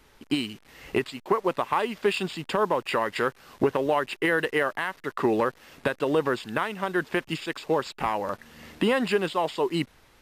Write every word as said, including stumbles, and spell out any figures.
E. It's equipped with a high-efficiency turbocharger with a large air-to-air aftercooler that delivers nine hundred fifty-six horsepower. The engine is also E